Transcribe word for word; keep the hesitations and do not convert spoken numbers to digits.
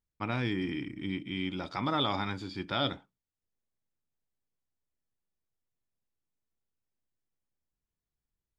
cámara y, y, y la cámara la vas a necesitar.